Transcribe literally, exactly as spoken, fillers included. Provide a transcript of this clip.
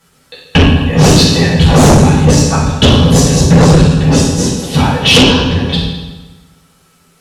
Er ist etwas weiß, aber trotz des besten Wissens falsch handelt.